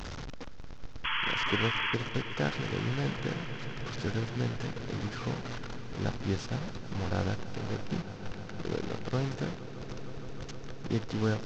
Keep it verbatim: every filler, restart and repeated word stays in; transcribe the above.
Las curvas perfectas levemente, posteriormente elijo la pieza morada que tengo aquí, le doy otro enter y aquí voy a